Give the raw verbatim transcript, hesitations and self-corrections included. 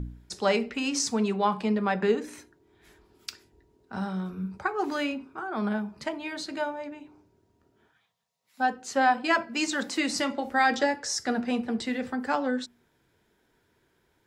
display piece when you walk into my booth. Um, probably, I don't know, ten years ago maybe. But uh, yep, these are two simple projects. Gonna paint them two different colors.